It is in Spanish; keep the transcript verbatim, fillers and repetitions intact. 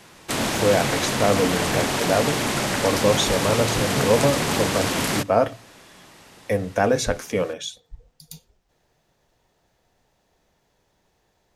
Fue arrestado y encarcelado por dos semanas en Roma por participar en tales acciones.